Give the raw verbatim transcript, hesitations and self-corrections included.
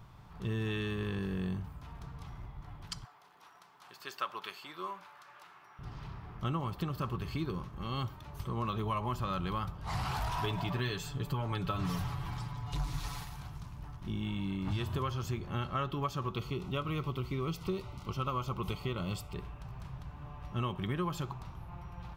Eh, este está protegido. Ah, no, este no está protegido. Ah, bueno, da igual, vamos a darle, va. veintitrés, esto va aumentando. Y, y este vas a seguir. Ahora tú vas a proteger. Ya habría protegido este, pues ahora vas a proteger a este. Ah, no, primero vas a.